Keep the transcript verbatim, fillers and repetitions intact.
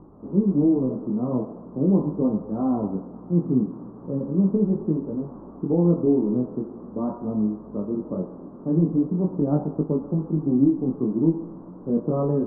um gol na final, ou uma vitória em casa, enfim, é, não tem receita, né? Futebol não é bolo, né? Que você bate lá no liquidificador e faz. Mas enfim, o que você acha que você pode contribuir com o seu grupo é, para alertar